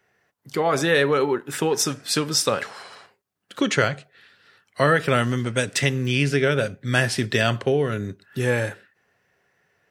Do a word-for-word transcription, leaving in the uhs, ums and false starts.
Guys, yeah, what, what thoughts of Silverstone? Good track. I reckon I remember about ten years ago that massive downpour and yeah,